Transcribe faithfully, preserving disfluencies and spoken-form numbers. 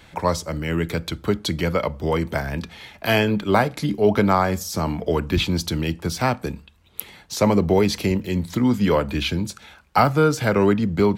across America to put together a boy band and likely organize some auditions to make this happen. Some of the boys came in through the auditions. Others had already built